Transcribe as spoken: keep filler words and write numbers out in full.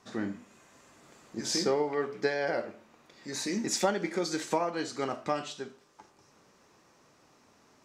Screen. You it's see? over there. You see? It's funny because the father is gonna punch the